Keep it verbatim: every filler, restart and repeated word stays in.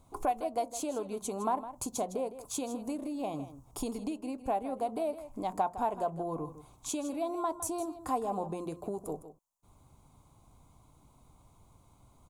pradek gachiel odiochieng' mar tich adek chieng' dhi rieny kind digri prariyo gadek nyaka apar gaboro. Chieng' rieny matin ka yamo bende kutho.